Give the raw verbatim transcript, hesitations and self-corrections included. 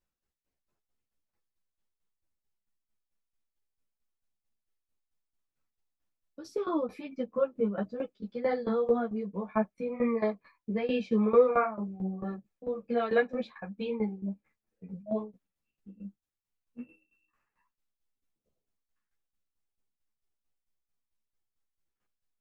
بصي، هو في ديكور بيبقى تركي كده، اللي هو بيبقوا حاطين زي شموع وفول كده، ولا انتوا مش حابين ال- الجو؟